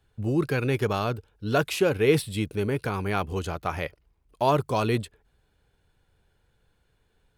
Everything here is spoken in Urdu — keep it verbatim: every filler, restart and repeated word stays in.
عبور کرنے کے بعد، لکشیا ریس جیتنے میں کامیاب ہو جاتا ہے اور کالج